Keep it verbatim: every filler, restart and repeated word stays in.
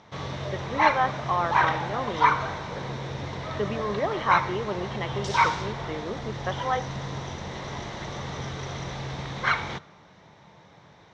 The three of us are by no means experts, so we were really happy when we connected with Tiffany Sue, who specializes